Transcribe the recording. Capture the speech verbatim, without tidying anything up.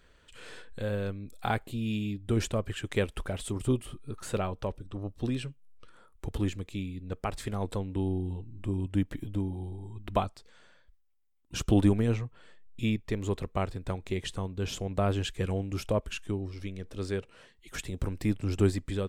Um, há aqui dois tópicos que eu quero tocar sobretudo, que será o tópico do populismo. Populismo aqui na parte final então, do, do, do, do debate explodiu mesmo. E temos outra parte então que é a questão das sondagens, que era um dos tópicos que eu vos vinha trazer e que vos tinha prometido nos dois episódios